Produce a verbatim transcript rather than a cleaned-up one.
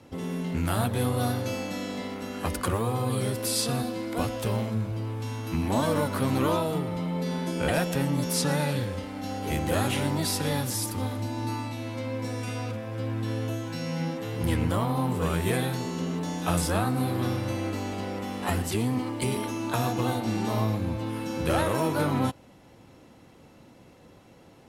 Набело откроется потом. Мой рок-н-ролл — это не цель и даже не средство, не новое, а заново один и об одном. Дорога моя.